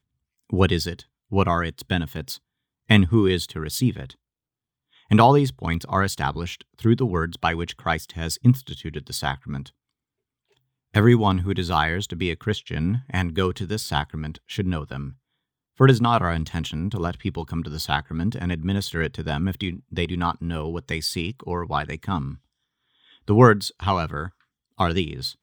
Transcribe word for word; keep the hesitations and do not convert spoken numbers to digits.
What is it? What are its benefits? And who is to receive it? And all these points are established through the words by which Christ has instituted the sacrament. Everyone who desires to be a Christian and go to this sacrament should know them. For it is not our intention to let people come to the sacrament and administer it to them if they do not know what they seek or why they come. The words, however, are these: